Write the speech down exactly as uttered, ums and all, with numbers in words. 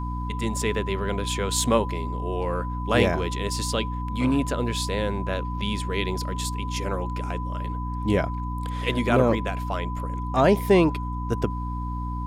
it didn't say that they were going to show smoking or language. Yeah. And it's just like, you need to understand that these ratings are just a general guideline. Yeah. And you got to you know, read that fine print. I think that the